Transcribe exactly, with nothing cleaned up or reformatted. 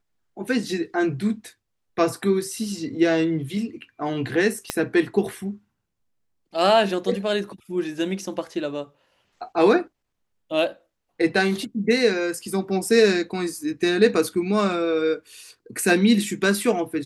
En fait, j'ai un doute parce que aussi il y a une ville en Grèce qui s'appelle Corfou. Ah, j'ai entendu parler de Corfou, j'ai des amis qui sont partis là-bas. Ah ouais? Ouais. Et t'as une petite idée euh, ce qu'ils ont pensé euh, quand ils étaient allés? Parce que moi, euh, Xamil, je suis pas sûr en fait.